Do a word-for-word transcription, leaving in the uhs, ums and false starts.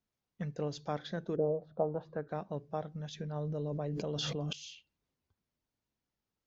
Entre els parcs naturals cal destacar el Parc Nacional de la Vall de les Flors.